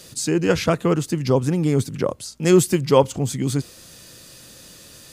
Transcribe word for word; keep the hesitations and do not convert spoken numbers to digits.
cedo e achar que eu era o Steve Jobs, e ninguém é o Steve Jobs. Nem o Steve Jobs conseguiu ser...